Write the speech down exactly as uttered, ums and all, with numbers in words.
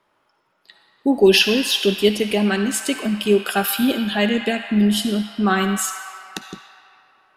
Hugo Schulz studierte Germanistik und Geographie in Heidelberg, München und Mainz.